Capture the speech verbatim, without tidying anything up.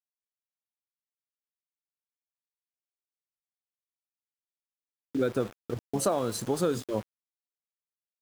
Bah top. Pour ça, c'est pour ça aussi.